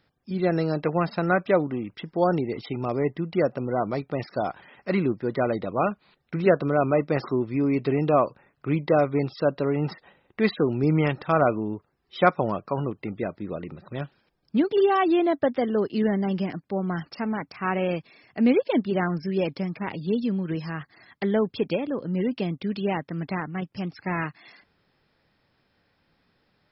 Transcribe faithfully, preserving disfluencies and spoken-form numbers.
အီရန်နိုင်ငံတဝှမ်းဆန္ဒပြမှုတွေဖြစ်ပွားနေတဲ့အချိန်မှာပဲ ဒုတိယသမ္မတ Mike Pence ကအဲဒီလိုပြောကြားလိုက်တာပါ။ ဒုတိယသမ္မတ Mike Pence ကို ဗွီအိုအေသတင်းထောက် Greta Van Susteren တွေ့ဆုံမေးမြန်းထားတာကို ရှားဖောင်က ကောက်နှုတ်တင်ပြပေးပါလိမ့်မယ်ခင်ဗျာ။ နျူကလီးယားအရေးနဲ့ပတ်သက်လို့ အီရန်နိုင်ငံအပေါ်မှာချမှတ်ထားတဲ့အမေရိကန်ပြည်ထောင်စုရဲ့ဒဏ်ခတ်အရေးယူမှုတွေဟာအလုပ်ဖြစ်တယ်လို့ အမေရိကန်ဒုတိယသမ္မတ Mike Pence က